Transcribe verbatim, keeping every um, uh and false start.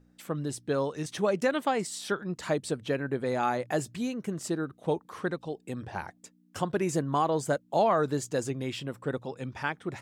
from this bill is to identify certain types of generative A I as being considered, quote, critical impact. Companies and models that are this designation of critical impact would